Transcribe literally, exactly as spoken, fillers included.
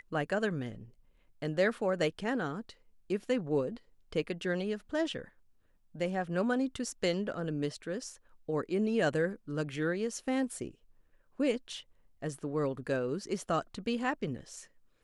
like other men, and therefore they cannot, if they would, take a journey of pleasure. They have no money to spend on a mistress or any other luxurious fancy, which, as the world goes, is thought to be happiness.